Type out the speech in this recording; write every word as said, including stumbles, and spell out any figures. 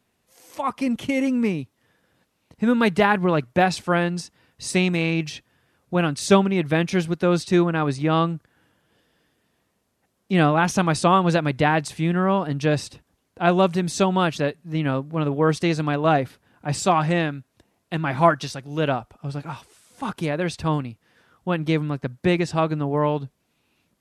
fucking kidding me? Him and my dad were like best friends, same age, went on so many adventures with those two when I was young. You know, last time I saw him was at my dad's funeral, and just, I loved him so much that, you know, one of the worst days of my life, I saw him and my heart just like lit up. I was like, oh, fuck yeah, there's Tony. Went and gave him like the biggest hug in the world.